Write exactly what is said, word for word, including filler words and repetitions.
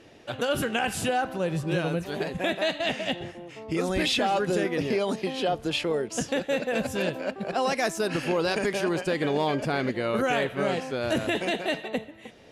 Those are not shopped, ladies and gentlemen. Yeah, right. he, only shopped the, he only shopped the shorts. That's it. Well, like I said before, that picture was taken a long time ago. Okay, right, folks? Right. Uh,